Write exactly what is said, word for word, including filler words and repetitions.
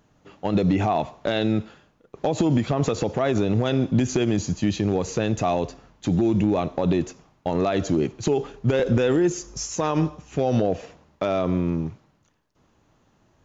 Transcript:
on the behalf. And also becomes a surprising when this same institution was sent out to go do an audit on Lightwave. So there, there is some form of um,